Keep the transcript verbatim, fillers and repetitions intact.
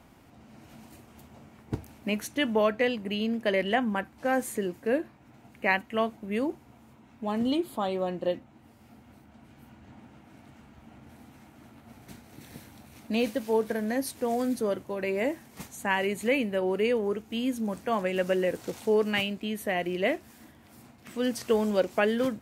Next bottle green color la matka silk catalog view only five hundred. நேத்து போட்டிருந்த stones work உடைய sareesல இந்த ஒரே ஒரு பீஸ் மட்டும் அவேலபிள் இருக்கு. four ninety sareeல full stone work pallu